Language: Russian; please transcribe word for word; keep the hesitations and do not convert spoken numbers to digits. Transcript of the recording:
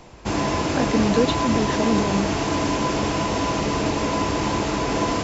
папины дочки в большом доме.